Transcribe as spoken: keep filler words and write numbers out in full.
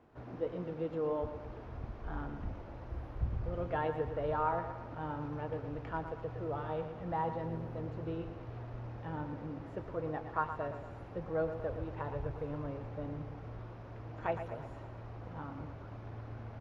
the individual um, little guys that they are, um, rather than the concept of who I imagine them to be. Um, and supporting that process, the growth that we've had as a family has been priceless. Um,